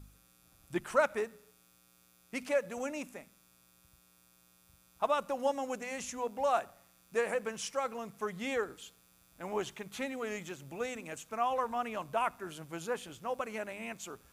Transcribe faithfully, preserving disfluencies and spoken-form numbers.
decrepit. He can't do anything. How about the woman with the issue of blood that had been struggling for years and was continually just bleeding, had spent all her money on doctors and physicians. Nobody had an answer